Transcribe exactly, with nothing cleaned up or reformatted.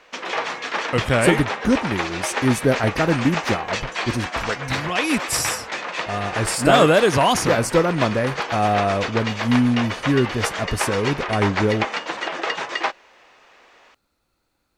Okay. So the good news is that I got a new job, which is great. Right. Uh, I start, no, that is awesome. Yeah, I start on Monday. Uh, when you hear this episode, I will